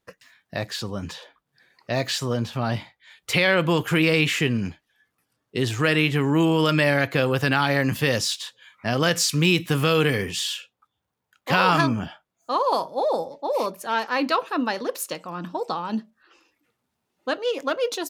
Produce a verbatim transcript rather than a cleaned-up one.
Excellent. Excellent. My terrible creation is ready to rule America with an iron fist. Now let's meet the voters. Come. Oh, oh, oh, oh! I, I don't have my lipstick on. Hold on. Let me let me just